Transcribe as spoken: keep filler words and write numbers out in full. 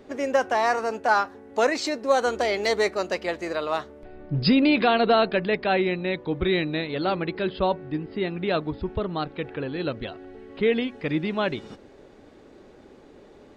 ದಿಂದ ತಯಾರಾದಂತ ಪರಿಶುದ್ಧವಾದಂತ ಎಣ್ಣೆ ಬೇಕು ಅಂತ ಕೇಳ್ತಿದ್ರಲ್ವಾ? ಜೀನಿಗಾಣದ ಕಡಲೆಕಾಯಿ ಎಣ್ಣೆ, ಕೊಬ್ಬರಿ ಎಣ್ಣೆ ಎಲ್ಲಾ ಮೆಡಿಕಲ್ ಶಾಪ್, ದಿನಸಿ ಅಂಗಡಿ ಹಾಗೂ ಸೂಪರ್ ಮಾರ್ಕೆಟ್ಗಳಲ್ಲಿ ಲಭ್ಯ. ಕೇಳಿ, ಖರೀದಿ ಮಾಡಿ.